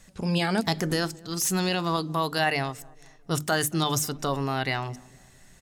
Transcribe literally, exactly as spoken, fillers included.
промяна. А къде се намира в България в, в тази нова световна реалност?